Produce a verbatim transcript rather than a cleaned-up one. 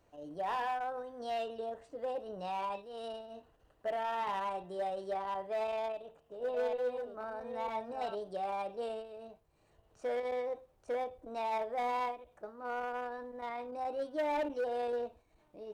Jaunelik švernelį pradėjo verkti mano mergelė. Cip, cip, neverk mano mergelė,